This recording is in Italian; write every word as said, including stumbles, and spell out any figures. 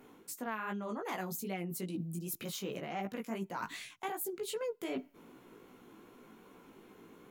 strano, non era un silenzio di, di dispiacere, eh, per carità, era semplicemente